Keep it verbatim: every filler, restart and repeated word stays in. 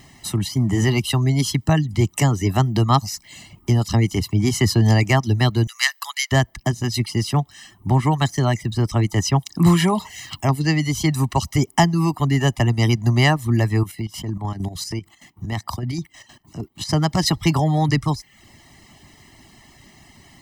sous le signe des élections municipales des quinze et vingt-deux mars. Et notre invité ce midi, c'est Sonia Lagarde, le maire de Nouméa, candidate à sa succession. Bonjour, merci d'avoir accepté notre invitation. Bonjour. Alors, vous avez décidé de vous porter à nouveau candidate à la mairie de Nouméa. Vous l'avez officiellement annoncé mercredi. Euh, ça n'a pas surpris grand monde et pour